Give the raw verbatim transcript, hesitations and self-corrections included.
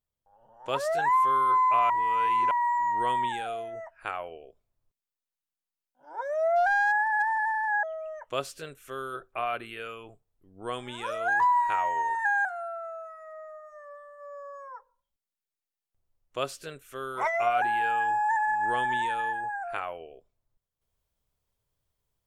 Bustin' for Iowa, Romeo Howell. Bustin' for audio, Romeo Howell. Bustin' for audio, Romeo Howell.